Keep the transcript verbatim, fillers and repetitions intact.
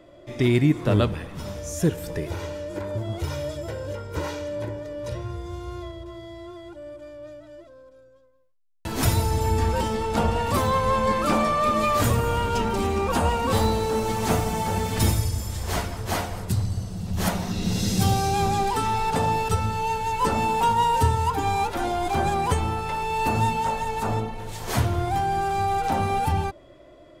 तेरी तलब है, सिर्फ तेरी।